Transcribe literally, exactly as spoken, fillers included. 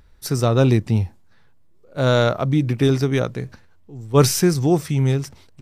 سے زیادہ لیتی ہیں, ابھی ڈیٹیل سے بھی آتے ہیں, ورسز وہ فیمیلز